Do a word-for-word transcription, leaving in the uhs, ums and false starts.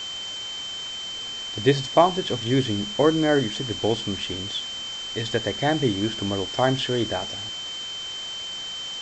The disadvantage of using ordinary restricted Boltzmann machines is that they can be used to model time series data.